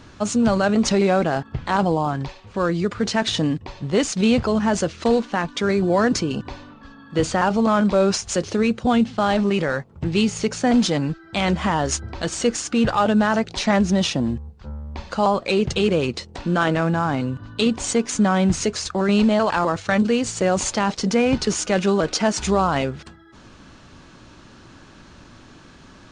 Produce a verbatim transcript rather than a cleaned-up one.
two thousand eleven Toyota Avalon. For your protection, this vehicle has a full factory warranty. This Avalon boasts a three point five liter V six engine, and has a six-speed automatic transmission. Call eight eight eight, nine oh nine, eight six nine six or email our friendly sales staff today to schedule a test drive.